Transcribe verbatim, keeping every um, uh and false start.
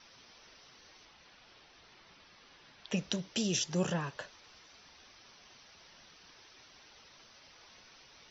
Ты тупишь, дурак.